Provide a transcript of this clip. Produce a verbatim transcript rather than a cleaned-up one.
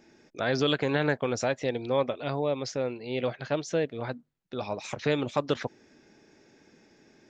انا عايز اقول لك ان احنا كنا ساعات يعني بنقعد على القهوه مثلا ايه، لو احنا خمسه يبقى واحد حرفيا بنحضر